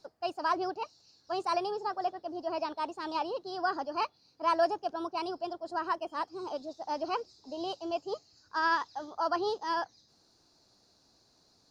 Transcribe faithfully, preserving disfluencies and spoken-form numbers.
तो कई सवाल भी उठे। वहीं शालिनी मिश्रा को लेकर के भी जो है जानकारी सामने आ रही है कि वह जो है रालोजद के प्रमुख यानी उपेंद्र कुशवाहा के साथ जो, जो है दिल्ली में थी। आ, वहीं आ,